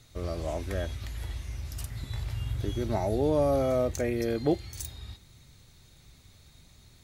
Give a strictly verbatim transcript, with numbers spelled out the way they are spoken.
là gọn gàng. Thì cái mẫu cây bút